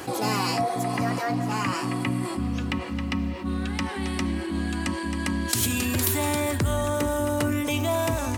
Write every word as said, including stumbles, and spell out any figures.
She's a gold digger,